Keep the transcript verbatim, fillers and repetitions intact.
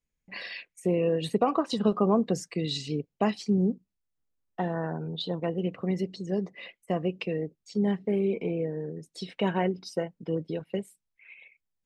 C'est, heu, je sais pas encore si je recommande parce que j'ai pas fini. Hem, j'ai regardé les premiers épisodes. C'est avec, heu, Tina Fey et heu, Steve Carell, tu sais, de The Office